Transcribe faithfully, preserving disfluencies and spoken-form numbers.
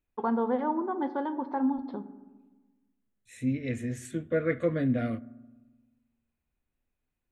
Cuando veo uno me suelen gustar mucho. Sí, ese es súper recomendado.